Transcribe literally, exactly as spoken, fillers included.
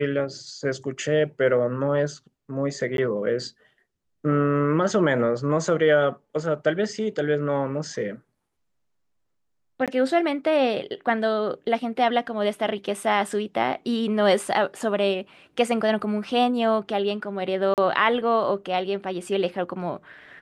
Sí las escuché, pero no es muy seguido, es mm, más o menos, no sabría, o sea, tal vez sí, tal vez no, no sé. Porque usualmente cuando la gente habla como de esta riqueza súbita y no es ah, sobre que se encontraron como un genio, que alguien como heredó algo o que alguien falleció y le dejó como